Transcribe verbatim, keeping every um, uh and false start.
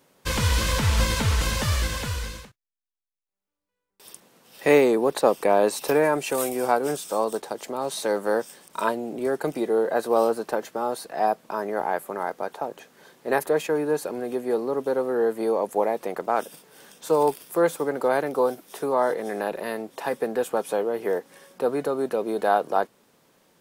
Hey, what's up guys? Today I'm showing you how to install the TouchMouse server on your computer as well as the TouchMouse app on your iPhone or iPod Touch. And after I show you this, I'm going to give you a little bit of a review of what I think about it. So first we're going to go ahead and go into our internet and type in this website right here, w w w dot